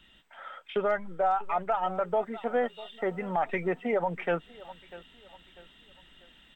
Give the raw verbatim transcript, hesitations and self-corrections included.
সুতরাং আমরা আন্ডারডগ হিসেবে সেদিন মাঠে গেছি এবং খেলছি